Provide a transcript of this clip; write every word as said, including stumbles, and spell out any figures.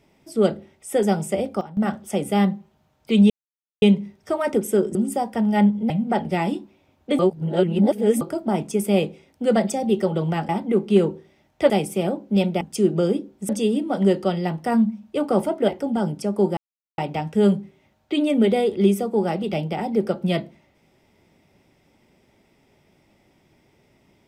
ruột, sợ rằng sẽ có án mạng xảy ra. Tuy nhiên, không ai thực sự đứng ra can ngăn đánh bạn gái. Bên ở những đất lớn các bài chia sẻ, người bạn trai bị cộng đồng mạng đá đủ kiểu, thật tải xéo, ném đá, chửi bới, thậm chí mọi người còn làm căng, yêu cầu pháp luật công bằng cho cô gái đáng thương. Tuy nhiên mới đây, lý do cô gái bị đánh đã được cập nhật.